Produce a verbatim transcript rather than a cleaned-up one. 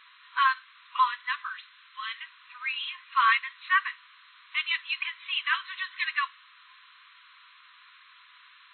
Uh, odd numbers. One, three, five, and seven. And you, you can see those are just going to go